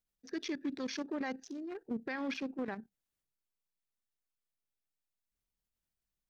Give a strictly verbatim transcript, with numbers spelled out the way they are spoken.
Est-ce que tu es plutôt chocolatine ou pain au chocolat?